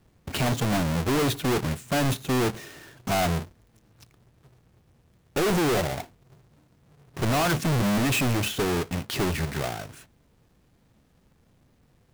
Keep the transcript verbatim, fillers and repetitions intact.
counsel my boys through it, my friends through it. Um, overall, pornography diminishes your soul and kills your drive.